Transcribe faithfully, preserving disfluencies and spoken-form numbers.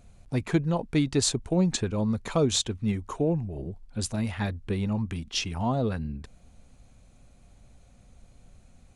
They could not be disappointed on the coast of New Cornwall as they had been on Beechey Island.